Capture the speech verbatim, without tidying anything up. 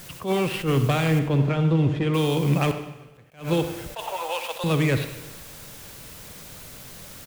va encontrando un cielo algo despejado, poco nuboso todavía.